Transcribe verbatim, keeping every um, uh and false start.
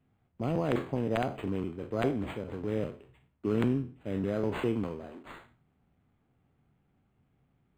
My wife pointed out to me the brightness of the red, green, and yellow signal lights.